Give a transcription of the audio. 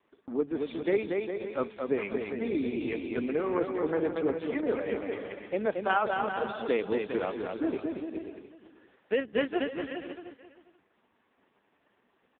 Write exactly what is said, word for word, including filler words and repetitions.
Would the state of things be if the manure was permitted to accumulate in the thousands of stables throughout the city? This, this, this, this,